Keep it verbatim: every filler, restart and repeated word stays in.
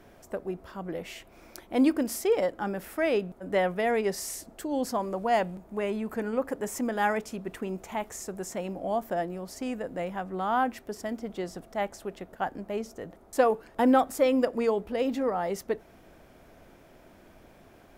that we publish. And you can see it, I'm afraid. There are various tools on the web where you can look at the similarity between texts of the same author, and you'll see that they have large percentages of text which are cut and pasted. So I'm not saying that we all plagiarize, but